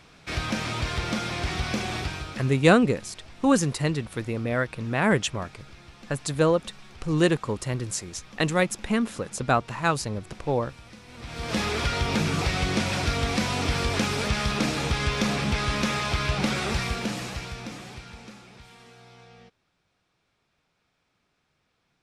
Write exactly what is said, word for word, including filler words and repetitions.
And the youngest, who was intended for the American marriage market, has developed political tendencies and writes pamphlets about the housing of the poor.